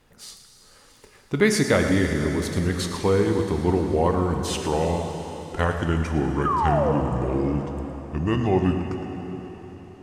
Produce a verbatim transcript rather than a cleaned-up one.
The basic idea here was to mix clay with a little water and straw, pack it into a rectangular mold, and then let it